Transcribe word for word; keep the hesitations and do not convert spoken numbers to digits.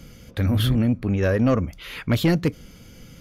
Tenemos uh-huh. una impunidad enorme. Imagínate